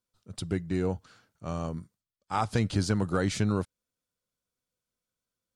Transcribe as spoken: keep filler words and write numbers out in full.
That's a big deal. Um, I think his immigration reform